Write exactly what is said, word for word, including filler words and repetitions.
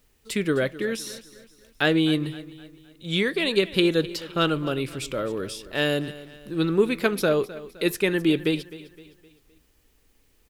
two directors, I mean, you're going to get paid a ton of money for Star Wars. And when the movie comes out, it's going to be a big